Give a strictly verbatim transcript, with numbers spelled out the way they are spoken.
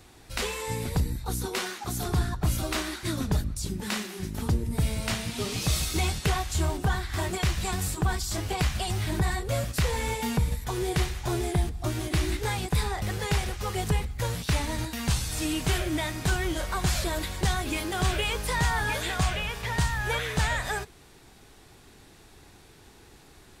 어서와 어서와 어서와 나와 멋진 밤을 보내. 내가 좋아하는 향수와 샴페인 하나면 돼. 오늘은 오늘은 오늘은 나의 사랑을 보게 될 거야. 지금 난 블루 오션 너의 놀이터. 내 마음